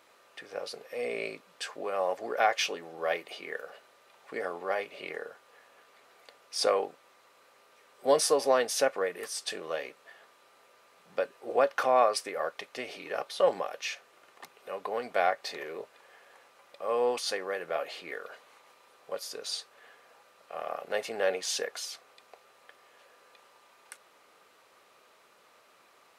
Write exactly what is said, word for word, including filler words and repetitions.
two thousand eight, twelve, we're actually right here. We are right here. So once those lines separate, it's too late. But what caused the Arctic to heat up so much? You know, going back to, oh, say right about here. What's this? Uh, nineteen ninety-six.